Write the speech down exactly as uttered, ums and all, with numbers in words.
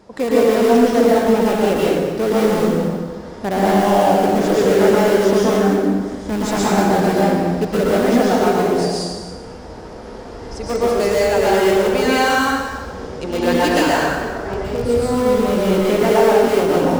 Ok, vamos a dar una batalla, todo el mundo, para que nuestro programa de Osona no nos haga batalla y por lo menos la pagamos. Sí, porque usted idea de la economía y muy blanquita. Esto me queda la batalla, ¿no?